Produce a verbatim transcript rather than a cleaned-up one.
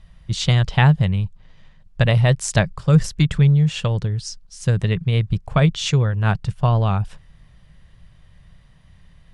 You shan't have any, but a head stuck close between your shoulders so that it may be quite sure not to fall off.